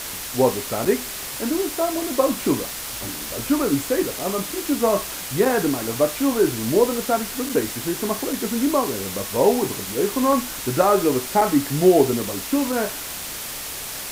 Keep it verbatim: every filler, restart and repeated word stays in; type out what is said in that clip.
was a tzaddik, and there was someone about tshuva. And about tshuva we say that Rambam teaches us, yeah, the mind of bat tshuva is more than a tzaddik, but basically it's a machlokes in Gemara. But Bo, the Tzaddik more than a bat tshuva,